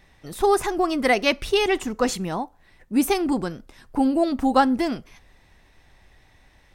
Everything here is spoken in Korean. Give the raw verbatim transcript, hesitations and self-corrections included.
소상공인들에게 피해를 줄 것이며 위생 부분, 공공보건 등